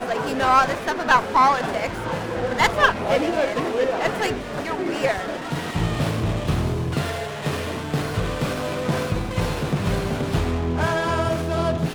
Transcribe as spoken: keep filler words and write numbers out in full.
like you know all this stuff about politics, but that's not opinion. That's like, you're weird.